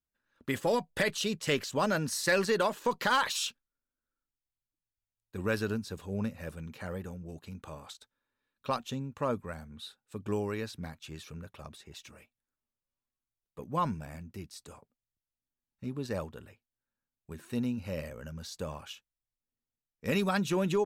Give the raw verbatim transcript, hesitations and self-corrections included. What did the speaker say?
before Petchy takes one and sells it off for cash." The residents of Hornet Heaven carried on walking past, clutching programmes for glorious matches from the club's history. But one man did stop. He was elderly, with thinning hair and a moustache. "Anyone joined your